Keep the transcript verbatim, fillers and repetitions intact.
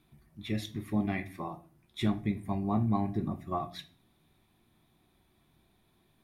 just before nightfall, jumping from one mountain of rocks.